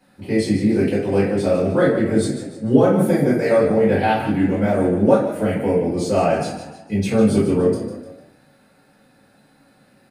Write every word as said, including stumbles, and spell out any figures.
K C Z that get the Lakers out of the break, because one thing that they are going to have to do, no matter what Frank Vogel decides in terms of the rotation.